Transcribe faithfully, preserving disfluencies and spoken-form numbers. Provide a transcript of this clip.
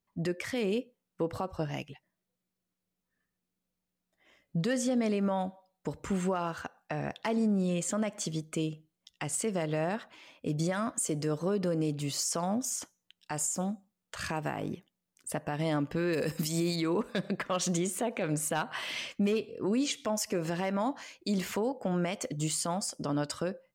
de créer vos propres règles. Deuxième élément pour pouvoir euh, aligner son activité à ses valeurs, eh bien, c'est de redonner du sens à son travail. Ça paraît un peu vieillot quand je dis ça comme ça. Mais oui, je pense que vraiment, il faut qu'on mette du sens dans notre